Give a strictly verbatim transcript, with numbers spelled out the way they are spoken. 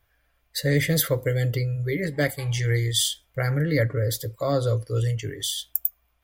Suggestions for preventing various back injuries primarily address the cause of those injuries.